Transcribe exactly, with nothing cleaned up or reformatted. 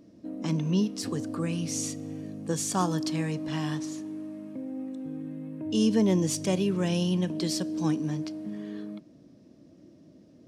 and meets with grace the solitary path. Even in the steady rain of disappointment,